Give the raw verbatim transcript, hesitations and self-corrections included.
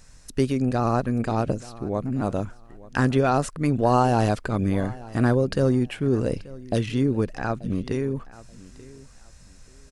speaking God and goddess to one another. And you ask me why I have come here, and I will tell you truly, as you would have me do.